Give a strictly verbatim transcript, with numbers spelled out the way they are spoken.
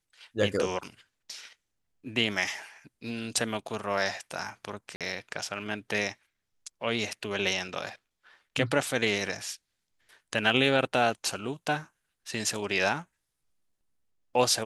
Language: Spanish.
Ya Mi quedó. turno. Dime, mm, se me ocurrió esta porque casualmente hoy estuve leyendo esto. ¿Qué prefieres? ¿Tener libertad absoluta sin seguridad o